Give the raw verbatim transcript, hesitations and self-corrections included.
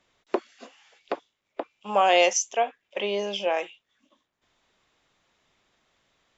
маэстро приезжай